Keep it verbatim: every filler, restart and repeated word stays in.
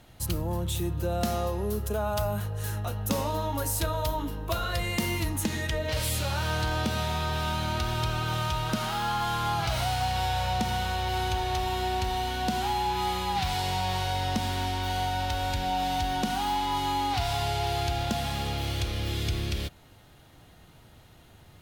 С ночи до утра о том о сём по интересам.